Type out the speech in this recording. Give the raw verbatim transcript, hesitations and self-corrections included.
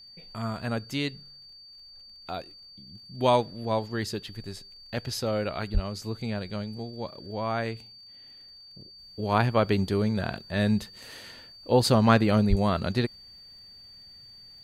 uh, and I did uh, while while researching for this episode. I you know I was looking at it, going, well, wh- why why have I been doing that? And also, am I the only one? I did.